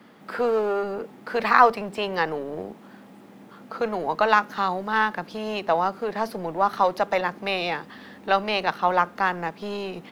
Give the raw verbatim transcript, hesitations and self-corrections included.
คือคือถ้าเอาจริงๆอ่ะหนูคือหนูก็รักเขามากกับพี่แต่ว่าคือถ้าสมมุติว่าเขาจะไปรักเมย์อ่ะแล้วเมย์กับเขารักกันนะพี่